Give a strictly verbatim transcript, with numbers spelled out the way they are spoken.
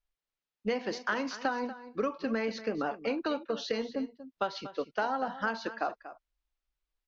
Neffens Einstein brûkt de minske mar inkelde prosinten fan syn totale harsekap.